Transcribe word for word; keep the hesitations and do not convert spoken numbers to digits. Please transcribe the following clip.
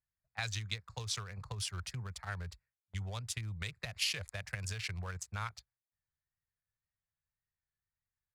as you get closer and closer to retirement, you want to make that shift, that transition where it's not